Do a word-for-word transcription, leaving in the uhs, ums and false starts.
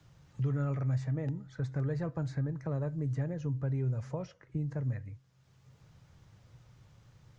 Durant el Renaixement s'estableix el pensament que l'Edat Mitjana és un període fosc i intermedi.